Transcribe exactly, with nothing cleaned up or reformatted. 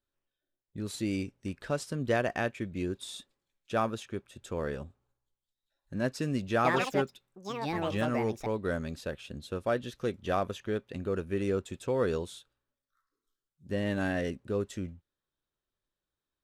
you'll see the Custom Data Attributes JavaScript tutorial. And that's in the JavaScript General, General, General Programming section. So if I just click JavaScript and go to Video Tutorials, then I go to